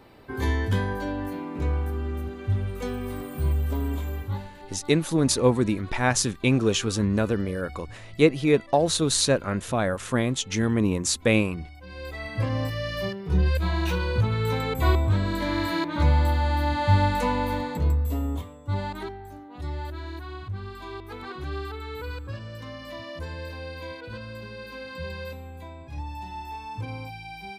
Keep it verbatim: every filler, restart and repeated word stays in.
His influence over the impassive English was another miracle, yet he had also set on fire France, Germany, and Spain.